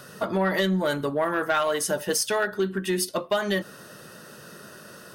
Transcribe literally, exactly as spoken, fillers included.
More inland, the warmer valleys have historically produced abundant